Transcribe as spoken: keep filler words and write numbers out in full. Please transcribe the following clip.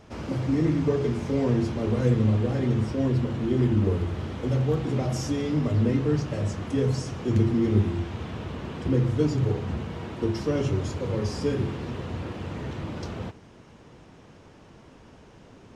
My community work informs my writing, and my writing informs my community work. And that work is about seeing my neighbors as gifts in the community, to make visible the treasures of our city.